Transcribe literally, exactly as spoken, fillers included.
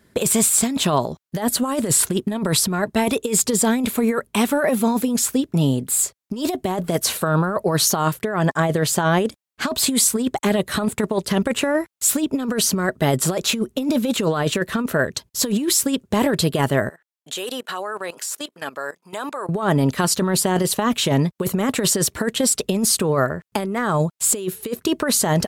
is essential. That's why the Sleep Number Smart Bed is designed for your ever-evolving sleep needs. Need a bed that's firmer or softer on either side? Helps you sleep at a comfortable temperature? Sleep Number Smart Beds let you individualize your comfort, so you sleep better together. J D Power ranks Sleep Number number one in customer satisfaction with mattresses purchased in-store. And now, save fifty percent